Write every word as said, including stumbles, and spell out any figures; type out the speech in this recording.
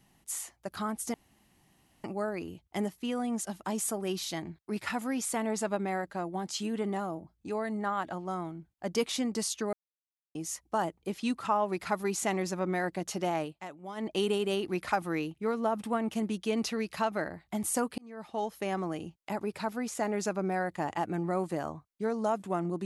the constant worry, and the feelings of isolation, Recovery Centers of America wants you to know you're not alone. Addiction destroys, but if you call Recovery Centers of America today at one eight eight eight recovery, your loved one can begin to recover, and so can your whole family. At Recovery Centers of America at Monroeville, your loved one will be